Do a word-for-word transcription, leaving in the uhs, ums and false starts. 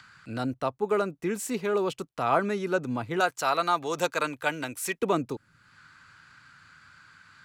ನನ್ ತಪ್ಪುಗಳನ್ ತಿಳ್ಸಿ ಹೇಳೋವಷ್ಟ್ ತಾಳ್ಮೆ ಇಲ್ಲದ್ ಮಹಿಳಾ ಚಾಲನಾ ಬೋಧಕರನ್ ಕಂಡ್ ನಂಗ್ ಸಿಟ್ ಬಂತು.